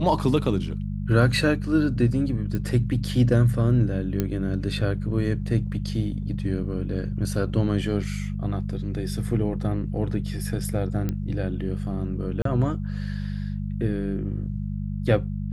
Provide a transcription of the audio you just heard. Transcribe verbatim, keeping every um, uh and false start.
Ama akılda kalıcı. Rock şarkıları dediğin gibi bir de tek bir key'den falan ilerliyor genelde. Şarkı boyu hep tek bir key gidiyor böyle. Mesela do majör anahtarındaysa full oradan oradaki seslerden ilerliyor falan böyle ama e, ya